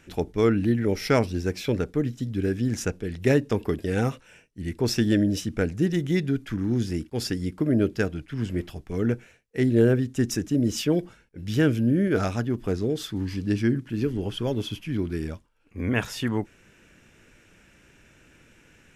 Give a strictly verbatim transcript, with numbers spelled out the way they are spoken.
Métropole, l'élu en charge des actions de la politique de la ville s'appelle Gaëtan Cognard. Il est conseiller municipal délégué de Toulouse et conseiller communautaire de Toulouse Métropole. Et il est l'invité de cette émission. Bienvenue à Radio Présence, où j'ai déjà eu le plaisir de vous recevoir dans ce studio d'ailleurs. Merci beaucoup.